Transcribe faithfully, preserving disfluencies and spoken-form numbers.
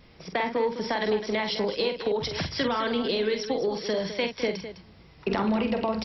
Spackle for Saddam International Airport, surrounding areas were also affected. I'm worried about